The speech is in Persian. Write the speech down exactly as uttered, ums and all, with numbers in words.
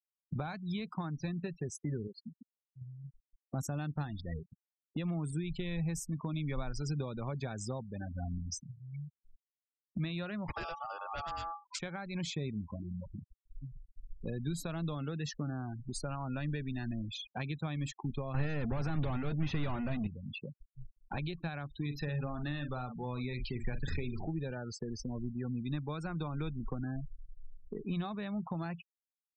بعد یه کانتنت تستی درست میکنیم، مثلا پنج دقیقه، یه موضوعی که حس میکنیم یا بر اساس داده ها جذاب به نظر میرسه، معیارهای مختلف چقدر اینو شیر میکنیم، دوست دارن دانلودش کنن، دوست دارن آنلاین ببیننش، اگه تایمش کوتاهه بازم دانلود میشه یا آنلاین دیده میشه، اگه طرف توی تهرانه و با یه کیفیت خیلی خوبی داره رو سرویس ما ویدیو میبینه بازم دانلود میکنه. اینا بهمون کمک